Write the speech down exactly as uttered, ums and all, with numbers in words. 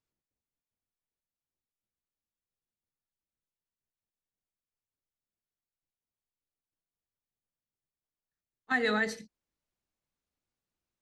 Olha, eu acho que